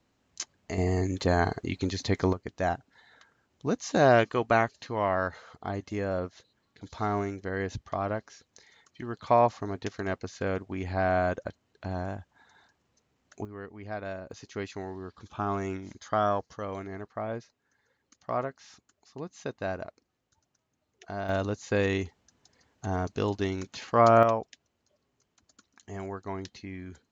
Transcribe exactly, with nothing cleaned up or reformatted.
and uh, you can just take a look at that. Let's uh, go back to our idea of compiling various products. If you recall from a different episode, we had a uh, we were we had a, a situation where we were compiling trial, pro, and enterprise products. So let's set that up. Uh, let's say uh, building trial, and we're going to